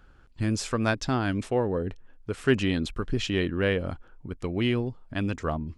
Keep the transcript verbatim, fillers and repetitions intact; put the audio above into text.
Hence from that time forward the Phrygians propitiate Rhea with the wheel and the drum.